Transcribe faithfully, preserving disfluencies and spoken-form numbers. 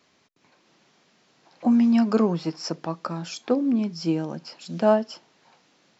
у меня грузится пока что мне делать ждать